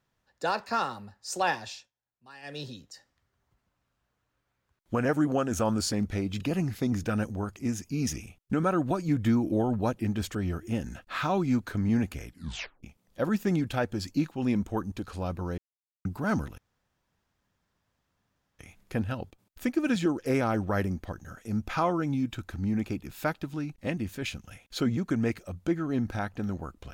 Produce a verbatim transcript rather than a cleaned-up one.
dot com slash Miami Heat. When everyone is on the same page, getting things done at work is easy. No matter what you do or what industry you're in, how you communicate is key. Everything you type is equally important to collaborate. Grammarly can help. Think of it as your A I writing partner, empowering you to communicate effectively and efficiently so you can make a bigger impact in the workplace.